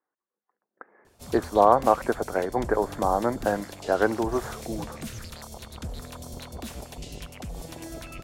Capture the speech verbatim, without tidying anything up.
Es war nach der Vertreibung der Osmanen ein herrenloses Gut.